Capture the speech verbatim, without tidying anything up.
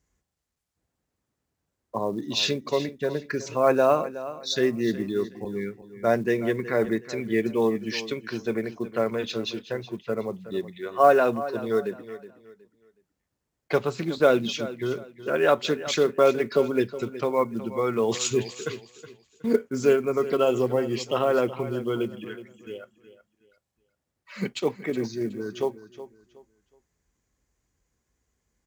Abi işin komik yanı kız hala şey diye biliyor konuyu. Ben dengemi kaybettim, geri doğru düştüm. Kız da beni kurtarmaya çalışırken kurtaramadı diye biliyor. Hala bu konuyu öyle biliyor. Kafası güzeldi çünkü. Yani yapacak bir şey yok. Ben de kabul ettim. Tamam dedi, böyle olsun. Üzerinden o kadar zaman geçti. Hala konuyu böyle biliyor. Çok kırıcıydı. Çok çok